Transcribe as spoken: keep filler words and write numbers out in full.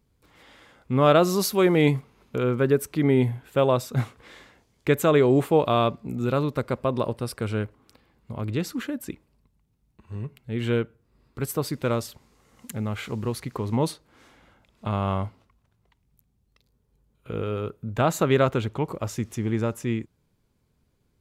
No a raz so svojimi vedeckými felas kecali o ú ef ó a zrazu taká padla otázka, že no a kde sú všetci? Hm. Hej, že predstav si teraz náš obrovský kozmos a e, dá sa vyrátať, že koľko asi civilizácií